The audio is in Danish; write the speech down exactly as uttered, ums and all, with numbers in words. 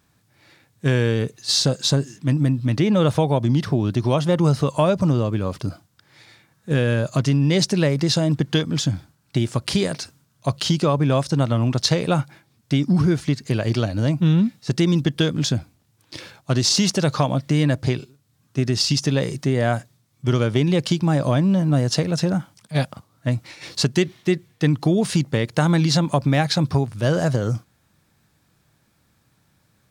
Øh, så, så, men, men, men det er noget, der foregår op i mit hoved. Det kunne også være, at du havde fået øje på noget op i loftet. Øh, og det næste lag, det er så en bedømmelse. Det er forkert at kigge op i loftet, når der er nogen, der taler. Det er uhøfligt eller et eller andet. Ikke? Mm. Så det er min bedømmelse. Og det sidste, der kommer, det er en appel. Det er det sidste lag. Det er, vil du være venlig at kigge mig i øjnene, når jeg taler til dig? Ja. Ikke? Så det, det, den gode feedback, der er man ligesom opmærksom på, hvad er hvad.